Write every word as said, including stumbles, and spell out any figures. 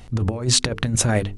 The boys stepped inside.